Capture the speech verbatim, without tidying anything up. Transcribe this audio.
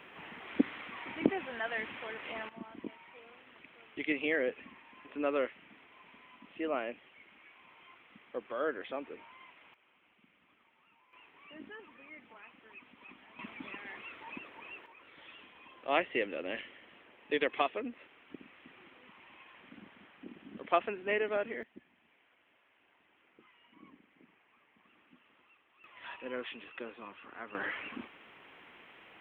I think there's another sort of animal out there too. You can hear it. It's another sea lion. Or bird or something. There's those weird blackbirds down there. Oh, I see them down there. Think they're puffins? Are puffins native out here? God, that ocean just goes on forever.